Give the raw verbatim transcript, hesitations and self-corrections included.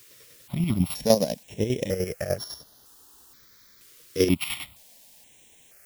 How do you even spell that? K A S H